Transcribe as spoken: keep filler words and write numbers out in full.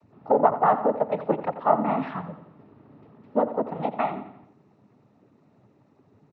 ครูบอกว่าครูจะไปคุยกับพ่อแม่เขาแล้วครูจะไม่ไป